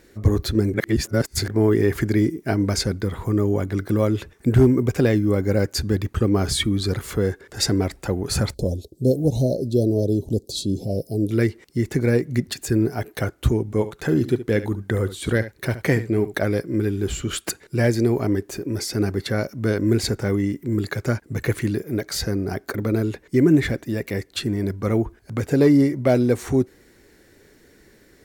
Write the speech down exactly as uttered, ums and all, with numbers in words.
ብሩት መንግስታት ደግሞ የፌድሪ አምባሳደር ሆነው አገልግለዋል። እንዲሁም በተለያዩ ሀገራት በዲፕሎማሲው ዘርፍ ተሰማርተው ሰርተዋል። በወርሃ ጃንዋሪ ሁለት ሺህ ሃያ አንድ ላይ የትግራይ ግጭትን አካቶ በወቅታዊ ኢትዮጵያ ጉዳዮች ዙሪያ ካካሄድነው ቃለ ምልልስ ውስጥ ለያዝነው ዓመት መሰናበቻ በምልሰታዊ ምልከታ በከፊል ነቅሰን አቅርበናል። የመነሻ ጥያቄያችን የነበረው በተለይ ባለፉት